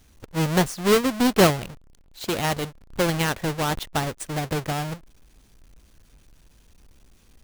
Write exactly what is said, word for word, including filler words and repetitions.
We must really be going," she added, pulling out her watch by its leather guard.